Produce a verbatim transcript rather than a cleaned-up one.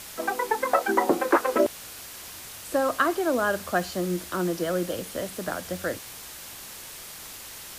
So I get a lot of questions on a daily basis about different